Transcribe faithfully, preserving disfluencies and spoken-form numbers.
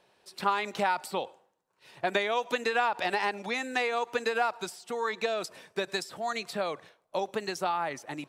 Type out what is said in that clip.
time capsule. And they opened it up, and, and when they opened it up, the story goes that this horny toad opened his eyes, and he